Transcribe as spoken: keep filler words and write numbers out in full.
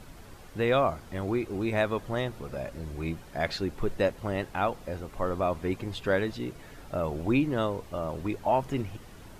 They are, and we, we have a plan for that, and we've actually put that plan out as a part of our vacant strategy. Uh, we know uh, we often